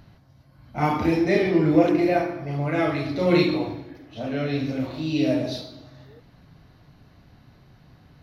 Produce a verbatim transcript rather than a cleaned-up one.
a aprender en un lugar que era memorable, histórico. Ya habló de la mitología, las